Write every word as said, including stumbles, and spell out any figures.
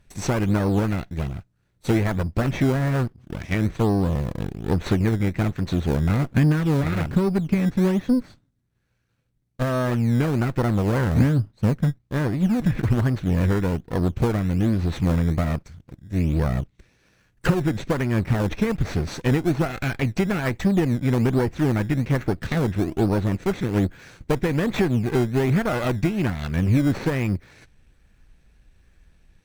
decided, no, we're not gonna. So you have a bunch you are, a handful uh, of significant conferences or not. And not a lot of COVID cancellations? Uh, no, not that I'm aware of. Yeah, it's okay. Uh, you know, that reminds me, I heard a, a report on the news this morning about the uh, COVID spreading on college campuses. And it was, uh, I didn't, I tuned in, you know, midway through, and I didn't catch what college it was, unfortunately. But they mentioned, uh, they had a, a dean on, and he was saying,